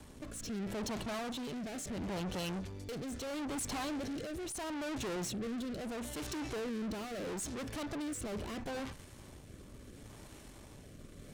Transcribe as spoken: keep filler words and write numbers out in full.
sixteen for technology investment banking. It was during this time that he oversaw mergers ranging over fifty billion dollars with companies like Apple,